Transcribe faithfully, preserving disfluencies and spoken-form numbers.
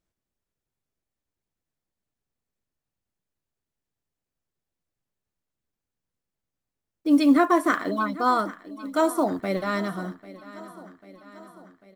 จริงๆถ้าภาษาไลน์ก็ก็ส่งไปได้นะคะ